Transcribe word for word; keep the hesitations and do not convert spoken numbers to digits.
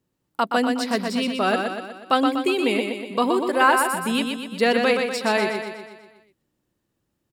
अपन छज्जी पर पंक्ति में बहुत रास दीप जरबैत छथि।